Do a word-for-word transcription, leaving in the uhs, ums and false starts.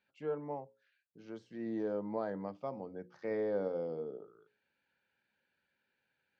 Actuellement, je suis, heu, moi et ma femme, on est très, heu